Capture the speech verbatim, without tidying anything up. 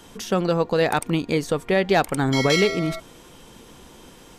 সংগ্রহ করে আপনি এই সফটওয়্যারটি আপনার মোবাইলে ইনস্টল